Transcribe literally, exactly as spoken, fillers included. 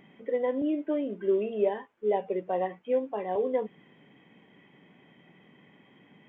El entrenamiento incluía la preparación para una